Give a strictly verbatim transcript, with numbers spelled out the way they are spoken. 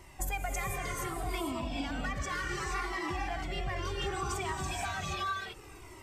से पचास सदस्य होते हैं। नंबर चार, महात्मा गांधी पृथ्वी पर मुख्य रूप से अफ्रीका